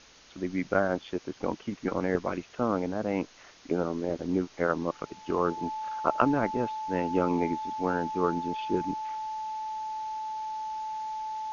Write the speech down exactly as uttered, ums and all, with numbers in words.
So they be buying shit that's going to keep you on everybody's tongue, and that ain't, you know, man, a new pair of motherfucking Jordans. I, I'm not, I guess, man, young niggas is wearing Jordans and shit, and